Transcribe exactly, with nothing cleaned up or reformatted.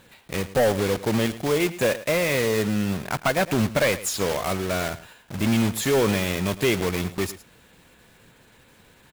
eh, povero come il Kuwait è, mh, ha pagato un prezzo alla diminuzione notevole in questi